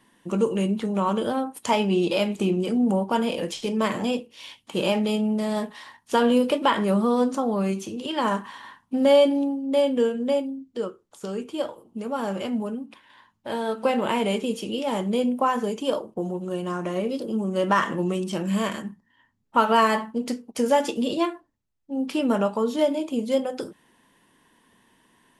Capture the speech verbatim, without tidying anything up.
có đụng đến chúng nó nữa. Thay vì em tìm những mối quan hệ ở trên mạng ấy thì em nên ờ, giao lưu kết bạn nhiều hơn. Xong rồi chị nghĩ là nên nên được nên được giới thiệu, nếu mà em muốn ờ, quen một ai đấy thì chị nghĩ là nên qua giới thiệu của một người nào đấy, ví dụ như một người bạn của mình chẳng hạn. Hoặc là thực, thực ra chị nghĩ nhá, khi mà nó có duyên ấy thì duyên nó tự